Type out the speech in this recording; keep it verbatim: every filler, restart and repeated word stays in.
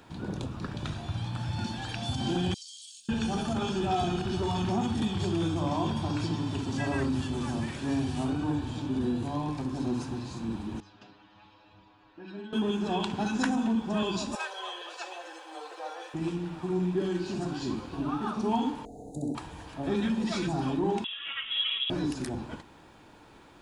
네, 감사합니다. 이렇게 동안도 함께 해주셔서 당신 분께서 사랑해 주시면서 네, 아름다운 분들에 대해서 감사 말씀해주십니다. 네, 먼저 단체상부터 개인 분별 시상식 그리고 끝으로 엘유티 시상으로 하겠습니다.